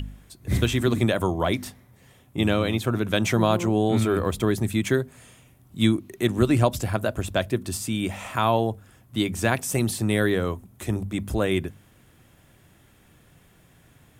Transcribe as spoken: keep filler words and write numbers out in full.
especially if you're looking to ever write, you know, any sort of adventure modules mm-hmm. or, or stories in the future, you it really helps to have that perspective to see how the exact same scenario can be played